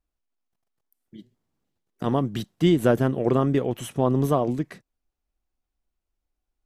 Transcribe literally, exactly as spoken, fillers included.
Bit- Tamam bitti. Zaten oradan bir otuz puanımızı aldık.